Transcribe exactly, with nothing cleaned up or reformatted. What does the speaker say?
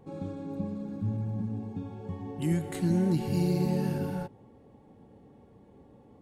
You can hear